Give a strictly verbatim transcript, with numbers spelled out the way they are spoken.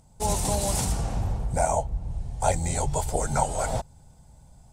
Now, I kneel before no one.